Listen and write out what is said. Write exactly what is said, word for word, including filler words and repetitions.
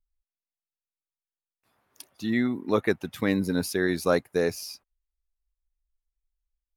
Do you look at the Twins in a series like this